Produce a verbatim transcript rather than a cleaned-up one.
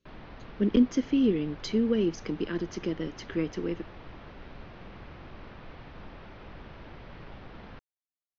When interfering, two waves can be added together to create a wave.